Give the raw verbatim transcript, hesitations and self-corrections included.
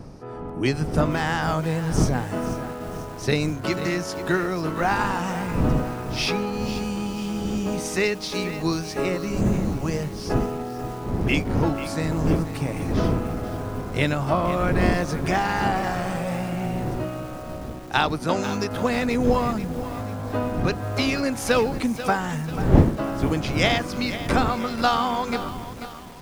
with a thumb out and a sign saying, give this girl a ride. She said she was heading west, big hopes and a little cash, and a heart as a guide. I was only twenty-one, but feeling so confined. So when she asked me to come along, it